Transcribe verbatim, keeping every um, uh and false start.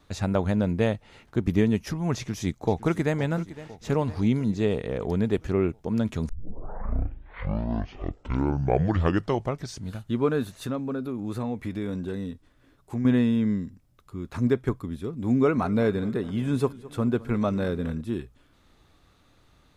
한다고 했는데 그 비대위원장 출범을 시킬 수 있고 그렇게 되면은 새로운 후임 이제 원내대표를 뽑는 경 사태를 마무리하겠다고 밝혔습니다. 이번에 지난번에도 우상호 비대위원장이 국민의힘 그 당대표급이죠. 누군가를 만나야 되는데 이준석 전 대표를 만나야 되는지